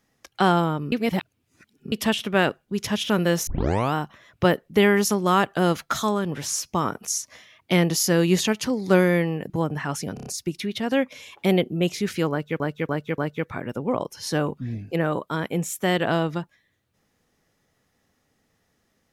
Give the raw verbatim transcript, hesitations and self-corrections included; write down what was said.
Um, we touched about we touched on this, but there's a lot of call and response. And so you start to learn people in the halcyon speak to each other, and it makes you feel like you're like you're like you're like you're part of the world. So mm. you know, uh, instead of